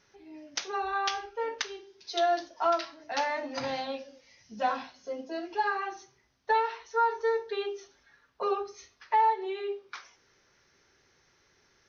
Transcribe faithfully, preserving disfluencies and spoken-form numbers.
Draw the pictures up en weg. Dag Sinterklaas, dag Zwarte Piet. Oeps, en nu?